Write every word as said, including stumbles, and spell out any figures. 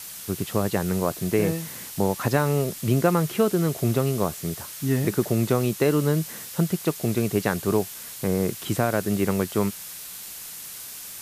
그렇게 좋아하지 않는 것 같은데 네. 뭐 가장 민감한 키워드는 공정인 것 같습니다. 예. 근데 그 공정이 때로는 선택적 공정이 되지 않도록 에, 기사라든지 이런 걸 좀